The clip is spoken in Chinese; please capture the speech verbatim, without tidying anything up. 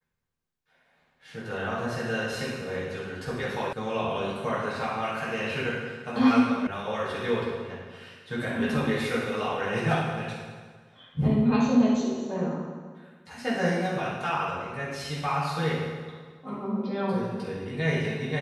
是的，然后他现在性格也就是特别好，跟我姥姥一块儿在沙发上看电视，他妈嗯，然后偶尔去遛遛去，就感觉特别适合老人养的那种。那你妈现在几岁了？他现在应该蛮大的了，应该七八岁了。嗯，这样子。对对，应该已经应该。